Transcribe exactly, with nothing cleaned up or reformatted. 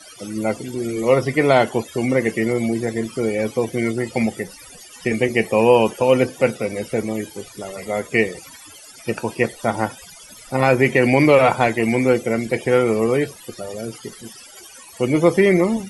La, ahora sí que la costumbre que tiene mucha gente de Estados Unidos es como que sienten que todo todo les pertenece, ¿no? Y pues la verdad que, que pues que, ajá. Así que el mundo, ajá, que el mundo literalmente gira alrededor de ellos, pues la verdad es que pues, pues no es así, ¿no?